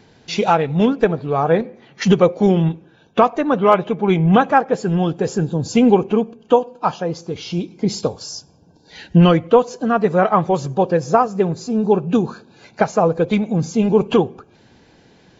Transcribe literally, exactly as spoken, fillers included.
și are multe mădulare și după cum toate mădularele trupului, măcar că sunt multe, sunt un singur trup, tot așa este și Hristos. Noi toți, în adevăr, am fost botezați de un singur Duh, ca să alcătuim un singur trup.